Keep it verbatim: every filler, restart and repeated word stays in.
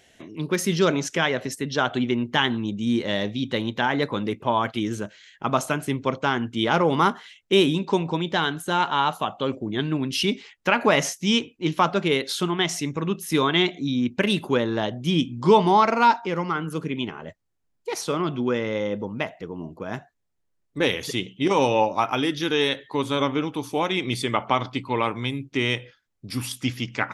In questi giorni Sky ha festeggiato i vent'anni di eh, vita in Italia con dei parties abbastanza importanti a Roma e in concomitanza ha fatto alcuni annunci, tra questi il fatto che sono messi in produzione i prequel di Gomorra e Romanzo Criminale, che sono due bombette comunque, eh. Beh sì, io a, a leggere cosa era venuto fuori mi sembra particolarmente giustificato